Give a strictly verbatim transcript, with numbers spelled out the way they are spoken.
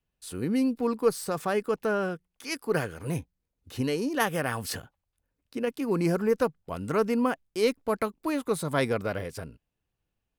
Swimming पुलको सफाइको त के कुरा गर्ने, घिनै लागेर आउँछ किनकि उनीहरूले त पन्ध्र दिनमा एक पटक पो यसको सफाइ गर्दा रहेछन्।